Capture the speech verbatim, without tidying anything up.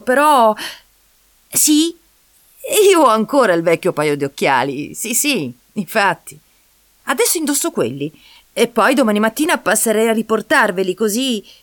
però... Sì, io ho ancora il vecchio paio di occhiali, sì sì, infatti. Adesso indosso quelli, e poi domani mattina passerei a riportarveli, così